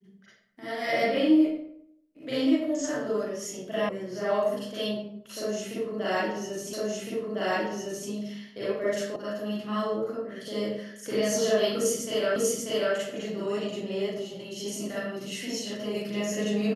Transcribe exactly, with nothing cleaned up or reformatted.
É é bem bem recompensador, assim, pra menos. É óbvio que tem suas dificuldades, assim suas dificuldades, assim. Eu particularmente maluca, porque as crianças já vêm com esse estere esse estereótipo de dor e de medo de dentista, então é muito difícil de atender criança de mil